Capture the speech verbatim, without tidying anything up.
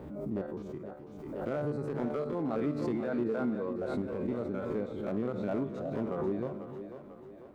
Gracias a este contrato, Madrid seguirá liderando las iniciativas de Naciones Españolas en la lucha contra el ruido